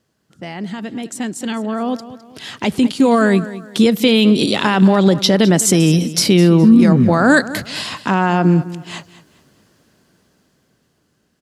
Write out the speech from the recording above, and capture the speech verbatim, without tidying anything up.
then have it make sense in our world. I think you're giving uh, more legitimacy to your work. Um,